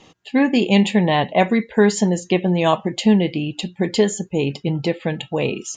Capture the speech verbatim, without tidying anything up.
Through the Internet, every person is given the opportunity to participate in different ways.